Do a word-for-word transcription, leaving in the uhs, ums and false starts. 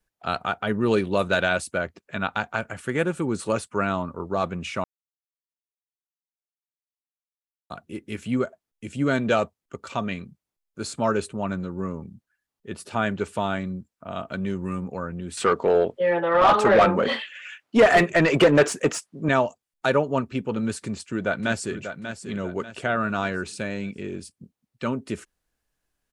uh, I, I really love that aspect. And I, I forget if it was Les Brown or Robin Sharma. Uh, if you if you end up becoming the smartest one in the room, it's time to find uh, a new room or a new circle You're in the wrong uh, to room. run with. Yeah, and and again, that's it's now. I don't want people to misconstrue that message. That message, you know, what message. Karen and I are saying is, don't def